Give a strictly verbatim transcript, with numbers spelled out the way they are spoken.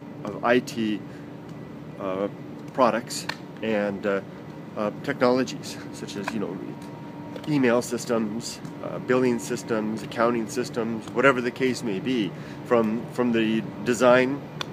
of I T uh, products and uh, uh, technologies, such as, you know, email systems, uh, billing systems, accounting systems, whatever the case may be, from from the design